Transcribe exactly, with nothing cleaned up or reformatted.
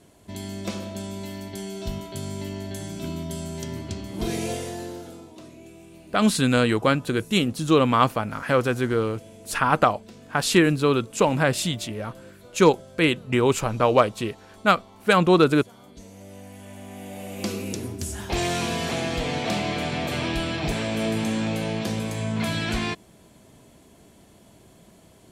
当时呢，有关这个电影制作的麻烦啊，还有在这个查导他卸任之后的状态细节啊，就被流传到外界。那非常多的这个